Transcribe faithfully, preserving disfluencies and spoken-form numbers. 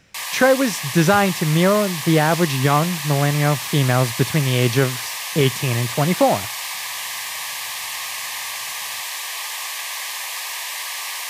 Trey was designed to mirror the average young millennial females between the age of eighteen and twenty-four.